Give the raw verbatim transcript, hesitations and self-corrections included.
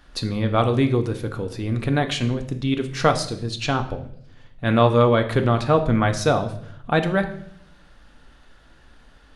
to me about a legal difficulty in connection with the deed of trust of his chapel, and although I could not help him myself, I direct